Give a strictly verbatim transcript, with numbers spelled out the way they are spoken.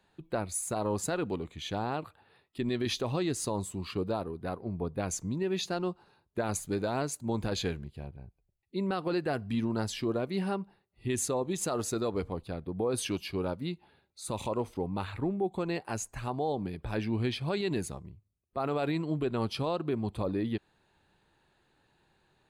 در سراسر بلوک شرق که نوشته های سانسور شده رو در اون با دست می نوشتن و دست به دست منتشر می کردن. این مقاله در بیرون از شوروی هم حسابی سر و صدا به پا کرد و باعث شد شوروی ساخاروف رو محروم بکنه از تمام پژوهش‌های نظامی. بنابراین اون به ناچار به مطالعه